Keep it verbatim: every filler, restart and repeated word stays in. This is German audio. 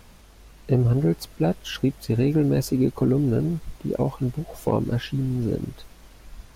Im Handelsblatt schrieb sie regelmäßige Kolumnen, die auch in Buchform erschienen sind.